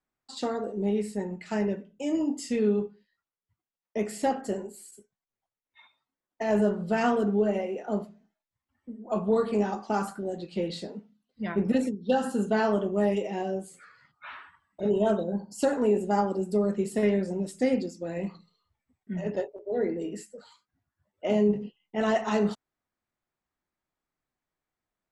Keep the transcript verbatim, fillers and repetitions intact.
Charlotte Mason kind of into acceptance as a valid way of, of working out classical education. Yeah. Like, this is just as valid a way as any other, certainly as valid as Dorothy Sayers and the Stage's way, mm-hmm. at the very least. And, and I, I'm